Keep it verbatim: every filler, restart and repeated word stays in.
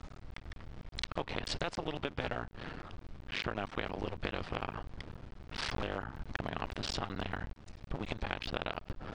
Okay, so that's a little bit better. Sure enough, we have a little bit of uh, flare coming off the sun there, but we can patch that up.